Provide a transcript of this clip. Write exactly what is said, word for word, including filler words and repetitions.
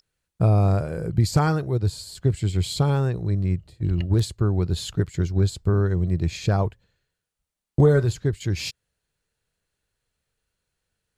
uh, be silent where the scriptures are silent. We need to whisper where the scriptures whisper, and we need to shout where the scriptures shout.